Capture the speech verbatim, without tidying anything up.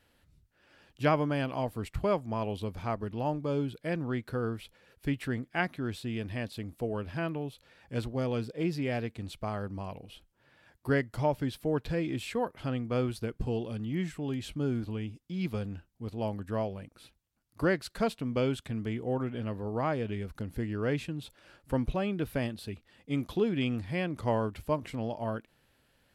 JavaMan offers twelve models of hybrid longbows and recurves featuring accuracy-enhancing forward handles as well as Asiatic-inspired models. Greg Coffey's forte is short hunting bows that pull unusually smoothly, even with longer draw lengths. Greg's custom bows can be ordered in a variety of configurations, from plain to fancy, including hand-carved functional art.